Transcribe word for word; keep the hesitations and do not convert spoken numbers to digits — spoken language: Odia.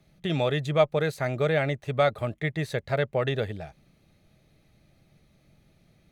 ଟି ମରିଯିବା ପରେ ସାଙ୍ଗରେ ଆଣିଥିବା ଘଂଟିଟି ସେଠାରେ ପଡ଼ି ରହିଲା ।